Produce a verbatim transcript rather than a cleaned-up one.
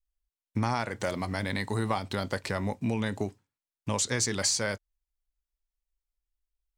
määritelmä meni niin kuin hyvään työntekijään. Mulla niin kuin nousi esille se, että